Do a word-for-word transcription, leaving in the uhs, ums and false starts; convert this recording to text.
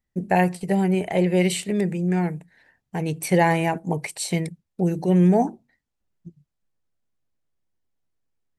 Belki de hani elverişli mi bilmiyorum. Hani tren yapmak için uygun mu?